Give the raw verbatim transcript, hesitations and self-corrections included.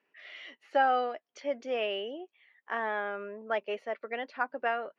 So today, um, like I said, we're going to talk about